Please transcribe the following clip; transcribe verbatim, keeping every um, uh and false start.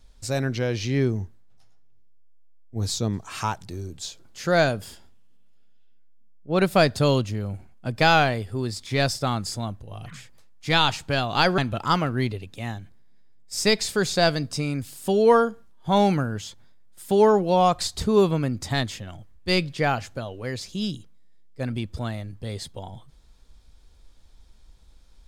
Let's energize you with some hot dudes. Trev, what if I told you a guy who was just on Slump Watch, Josh Bell, I ran, but I'm going to read it again. Six for seventeen, four homers, four walks, two of them intentional. Big Josh Bell. Where's he going to be playing baseball?